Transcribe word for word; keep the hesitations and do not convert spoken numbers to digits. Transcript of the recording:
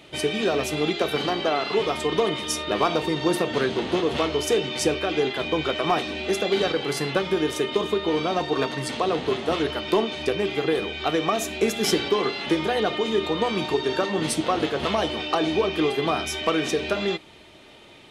Seguida la señorita Fernanda Rodas Ordóñez. La banda fue impuesta por el doctor Osvaldo Celi, vicealcalde del Cantón Catamayo. Esta bella representante del sector fue coronada por la principal autoridad del cantón, Janet Guerrero. Además, este sector tendrá el apoyo económico del C A D municipal de Catamayo, al igual que los demás, para el certamen